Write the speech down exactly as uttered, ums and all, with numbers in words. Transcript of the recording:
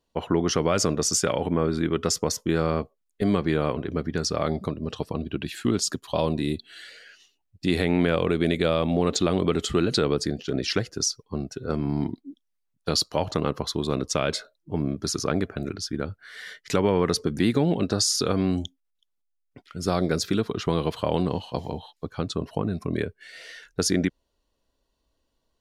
auch logischerweise, und das ist ja auch immer über das, was wir immer wieder und immer wieder sagen, kommt immer drauf an, wie du dich fühlst. Es gibt Frauen, die, die hängen mehr oder weniger monatelang über der Toilette, weil es ihnen ständig schlecht ist. Und ähm, das braucht dann einfach so seine Zeit, um bis es eingependelt ist wieder. Ich glaube aber, dass Bewegung, und das ähm, sagen ganz viele schwangere Frauen, auch, auch, auch Bekannte und Freundinnen von mir, dass ihnen die